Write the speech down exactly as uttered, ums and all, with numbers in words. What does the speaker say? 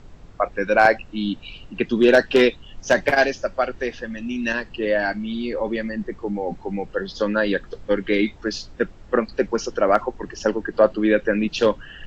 parte drag y, y que tuviera que sacar esta parte femenina que a mí, obviamente, como, como persona y actor gay, pues de pronto te cuesta trabajo porque es algo que toda tu vida te han dicho,